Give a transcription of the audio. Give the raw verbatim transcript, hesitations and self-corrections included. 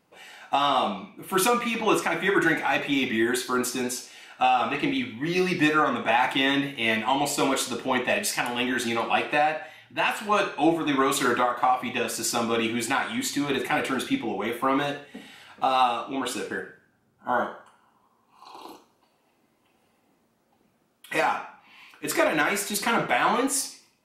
Um, for some people, it's kind of, if you ever drink I P A beers, for instance, um, they can be really bitter on the back end and almost so much to the point that it just kind of lingers and you don't like that. That's what overly roasted or dark coffee does to somebody who's not used to it. It kind of turns people away from it. Uh, one more sip here. All right. Yeah, it's got a nice, just kind of balance.